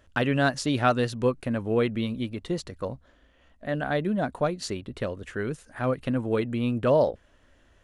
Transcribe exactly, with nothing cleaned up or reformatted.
I do not see how this book can avoid being egotistical, and I do not quite see, to tell the truth, how it can avoid being dull.